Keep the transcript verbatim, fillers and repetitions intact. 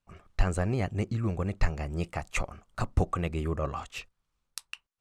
Tanzania ne iluongo ni Tanganyika chon kapok ne giyudo loch.